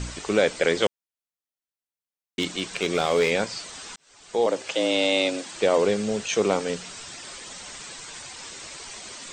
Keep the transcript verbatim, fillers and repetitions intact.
película de tres horas y, y que la veas porque te abre mucho la mente.